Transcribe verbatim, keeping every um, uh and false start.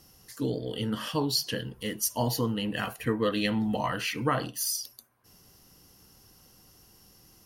School in Houston is also named after William Marsh Rice.